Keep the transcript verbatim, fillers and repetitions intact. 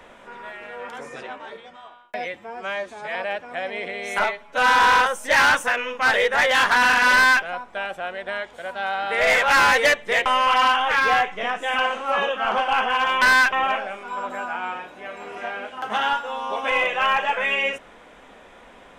सप्तास्यासन् परिदयः सप्त समिध कृता देवायज्ञो यज्ञस्यार्वहुर्बहुलः कुबेराय